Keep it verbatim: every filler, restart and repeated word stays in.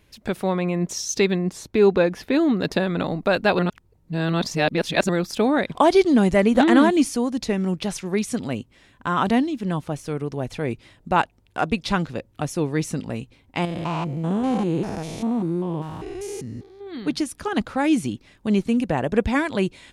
performing in Steven Spielberg's film The Terminal, but that would not, no, not to see that. That's a real story. I didn't know that either, mm. and I only saw The Terminal just recently. Uh, I don't even know if I saw it all the way through, but a big chunk of it I saw recently, and which is kind of crazy when you think about it. But apparently